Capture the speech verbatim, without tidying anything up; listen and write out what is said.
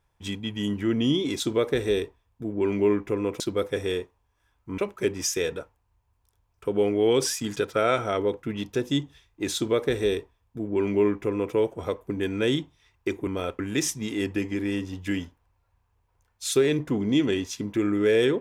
ji ɗiɗi joni e subaka he ɓuɓol ngol tolnoto subaka he top kadi seeɗa toɓo ngo siltata ha waktuji tati e subaka he ɓuɓol ngol tolnoto ko hakkunde nayi e ko ma lesɗi e degereji joyi so en tugnima e cimtol weeyo